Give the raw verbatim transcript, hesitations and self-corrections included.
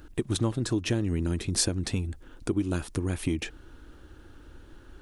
It was not until January nineteen seventeen that we left the refuge.